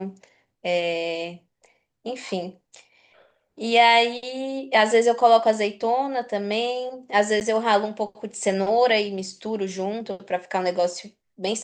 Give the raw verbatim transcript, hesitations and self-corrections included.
é, enfim. E aí, às vezes eu coloco azeitona também, às vezes eu ralo um pouco de cenoura e misturo junto para ficar um negócio bem